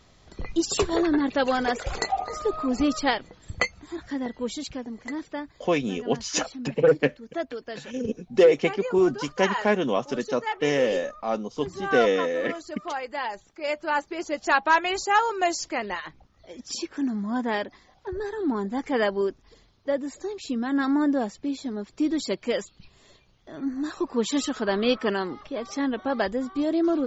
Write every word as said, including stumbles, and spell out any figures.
این چی بالا مرتبان است؟ مثل کوزه چرب. هر قدر کوشش کردم که نفته 恋に落ちちゃってで結局実家に帰るの忘れちゃってあのそっちで فایده است که تو از پیش چپم میشه و مشکنه چی کنم مادر مرا مانده کرده بود در دستایم شیمه نماند و از پیشم افتید و شکست من خود کوشش خودم میکنم که یک چند رپه بعد از بیاریم و